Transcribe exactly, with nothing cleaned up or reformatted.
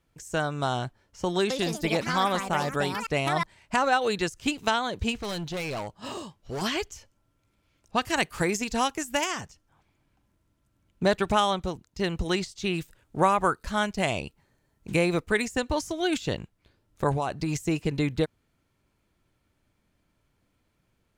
some uh, solutions to get homicide rates down. How about we just keep violent people in jail? What? What kind of crazy talk is that? Metropolitan Police Chief Robert Conte gave a pretty simple solution for what D C can do differently.